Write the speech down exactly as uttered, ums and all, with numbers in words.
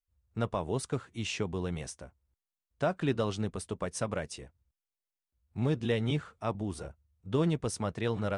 На повозках еще было место. Так ли должны поступать собратья? Мы для них обуза. Дони посмотрел на